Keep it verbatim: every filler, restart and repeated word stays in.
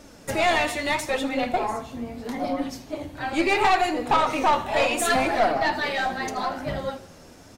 Spanish, your next special meeting pace. You could have it called, be called pacemaker. That my, uh, my mom's gonna look